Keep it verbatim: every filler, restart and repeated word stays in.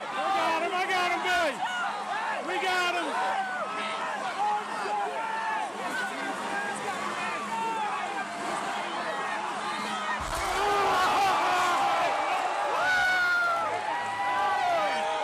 got him, I got him, Billy. We got him.